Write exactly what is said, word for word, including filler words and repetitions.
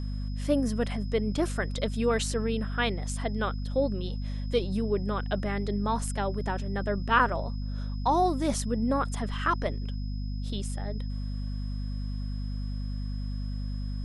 Things would have been different if your Serene Highness had not told me that you would not abandon Moscow without another battle. All this would not have happened, he said.